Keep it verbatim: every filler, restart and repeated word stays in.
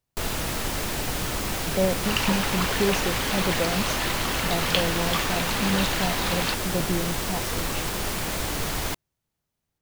There is no conclusive evidence that there was an ineffective Lydian passage.